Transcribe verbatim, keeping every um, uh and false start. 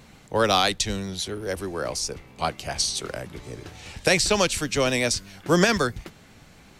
or at iTunes or everywhere else that podcasts are aggregated. Thanks so much for joining us. Remember,